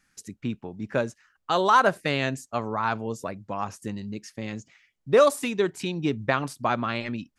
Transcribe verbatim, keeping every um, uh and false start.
people, because a lot of fans of rivals like Boston and Knicks fans, they'll see their team get bounced by Miami